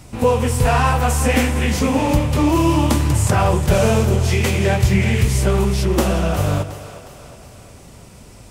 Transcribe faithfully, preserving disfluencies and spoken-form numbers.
O povo estava sempre junto, saudando o dia de São João.